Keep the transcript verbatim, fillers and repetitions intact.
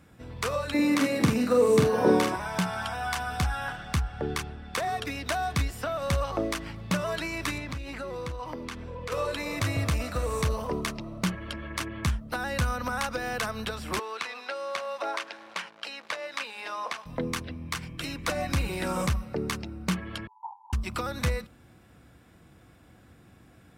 Don't leave me go. Baby, don't be so. Don't leave me go. Don't leave me go. Lying on my bed, I'm just rolling over. Keeping me on. Keeping me on. You can't